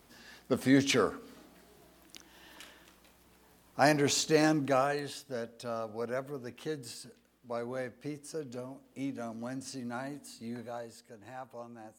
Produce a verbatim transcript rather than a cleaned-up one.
The future. I understand, guys, that uh, whatever the kids, by way of pizza, don't eat on Wednesday nights, you guys can have on that